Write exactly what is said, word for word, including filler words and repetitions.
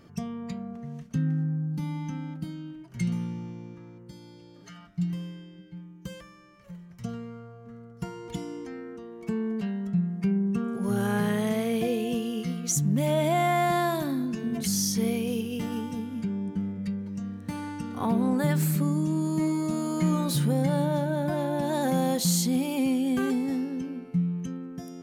Wise men say only fools rush in.